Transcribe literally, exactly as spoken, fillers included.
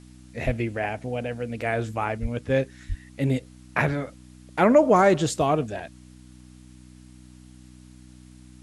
heavy rap or whatever, and the guy was vibing with it. And it, I don't, I don't know why I just thought of that.